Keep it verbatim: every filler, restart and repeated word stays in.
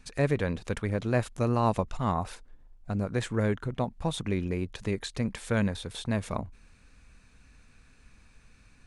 It's evident that we had left the lava path, and that this road could not possibly lead to the extinct furnace of Snæfell.